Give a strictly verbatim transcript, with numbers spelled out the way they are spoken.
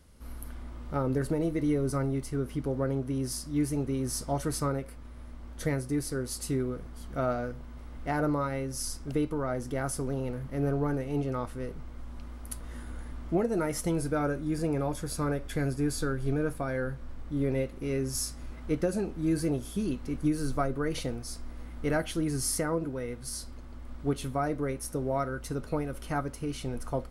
Um, there's many videos on YouTube of people running these, using these ultrasonic transducers to uh, atomize, vaporize gasoline, and then run the engine off of it. One of the nice things about it, using an ultrasonic transducer humidifier unit, is it doesn't use any heat. It uses vibrations. It actually uses sound waves, which vibrates the water to the point of cavitation. It's called